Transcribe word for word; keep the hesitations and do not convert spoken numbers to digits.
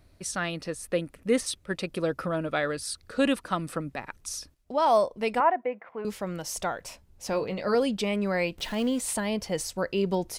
Scientists think this particular coronavirus could have come from bats. Well, they got a big clue from the start. So in early January, Chinese scientists were able